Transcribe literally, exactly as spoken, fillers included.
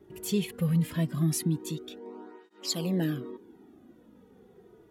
Actif pour une fragrance mythique. Shalimar.